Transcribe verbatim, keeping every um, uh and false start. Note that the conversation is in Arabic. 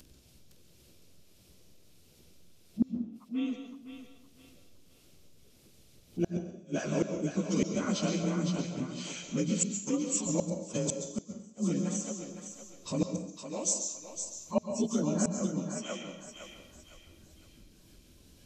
لا لا لا عشان عشان ما دي خلاص خلاص خلاص خلاص